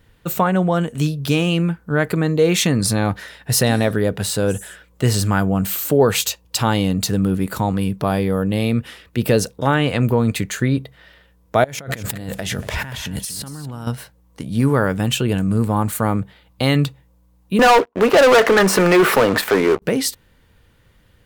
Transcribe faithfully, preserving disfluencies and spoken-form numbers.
The final one, the game recommendations. Now, I say on every episode, this is my one forced tie-in to the movie Call Me By Your Name, because I am going to treat BioShock Infinite as your passionate summer love that you are eventually going to move on from. And, you know, we got to recommend some new flings for you based